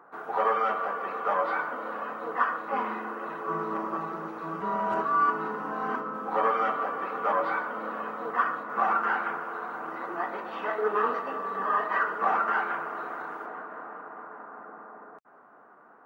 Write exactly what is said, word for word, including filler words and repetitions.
お体が立ってどうぞ。だってお体が立ってどうぞ。バカな。すまで気が直してバカな。